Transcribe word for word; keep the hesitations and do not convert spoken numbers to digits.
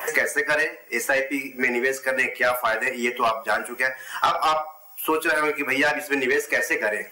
कैसे करें, एसआईपी में निवेश करने क्या फायदे, ये तो आप जान चुके हैं। अब आप सोच रहे हो कि भैया अब इसमें निवेश कैसे करें।